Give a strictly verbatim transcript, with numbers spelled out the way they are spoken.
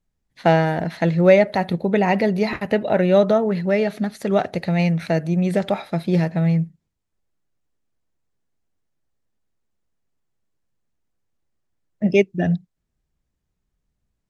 ف... فالهواية بتاعت ركوب العجل دي هتبقى رياضة وهواية في نفس الوقت كمان، فدي ميزة تحفة فيها كمان. جدا.